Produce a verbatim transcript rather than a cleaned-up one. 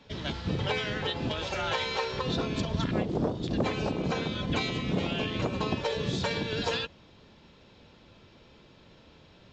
Clear it was right. Some told high frost and